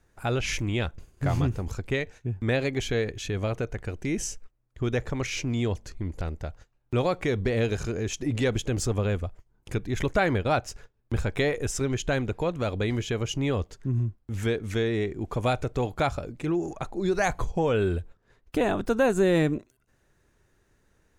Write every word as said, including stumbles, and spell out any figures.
על השנייה כמה אתה מחכה. מהרגע שהעברת את הכרטיס, הוא יודע כמה שניות המתנת. לא רק בערך, הגיע ב-שתים עשרה ורבע. יש לו טיימר, רץ. מחכה עשרים ושתיים דקות ו-ארבעים ושבע שניות. והוא קבע את התור ככה. כאילו, הוא יודע הכל. כן, אבל אתה יודע, זה...